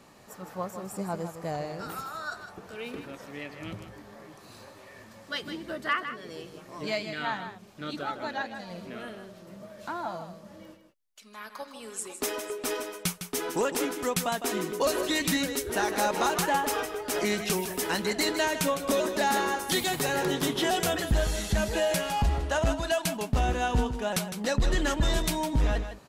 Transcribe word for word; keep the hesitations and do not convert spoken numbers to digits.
before, so we'll see how this goes. Three. Wait, can you go diagonally? Yeah, you no, can. No you can't go diagonally. No. Oh. Kinako music. Oti property, Oskidi, Takabata, Icho, and the dinner Koda. Tika Karati, the chairman is the Capera. Tabaguda Para Wokan, Nebudina Munga.